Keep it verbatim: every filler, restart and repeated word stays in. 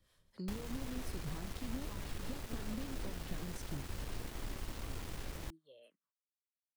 नियमों में सुधार की है या फंडिंग और ग्रांट्स की?